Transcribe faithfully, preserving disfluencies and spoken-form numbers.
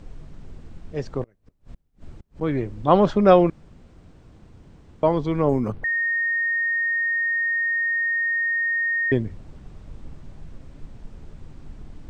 Es correcto. Muy bien, vamos uno a uno. Vamos uno a uno. Bien.